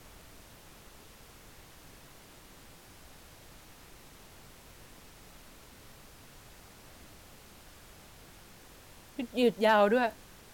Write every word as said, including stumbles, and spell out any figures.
ยืดยาวด้วย